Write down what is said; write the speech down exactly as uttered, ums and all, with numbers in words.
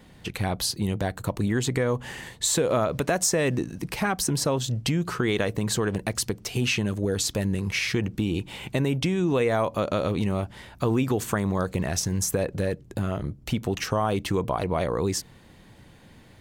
caps, you know, back a couple years ago. So, uh, but that said, the caps themselves do create, I think, sort of an expectation of where spending should be, and they do lay out, a, a, you know, a, a legal framework in essence that that um, people try to abide by, or at least